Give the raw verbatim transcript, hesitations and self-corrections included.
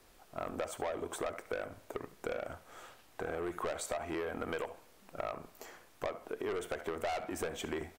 Um, that's why it looks like the, the, the, the requests are here in the middle. Um, but irrespective of that, essentially